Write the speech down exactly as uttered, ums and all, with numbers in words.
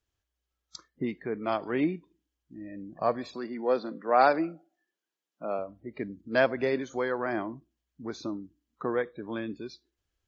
He could not read, and obviously he wasn't driving. Uh, he could navigate his way around with some corrective lenses.